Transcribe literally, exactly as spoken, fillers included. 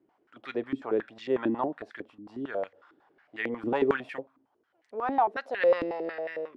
tout au début sur le L P G et maintenant, qu'est-ce que tu te dis? Il euh, y a une vraie évolution? Ouais, en fait, euh,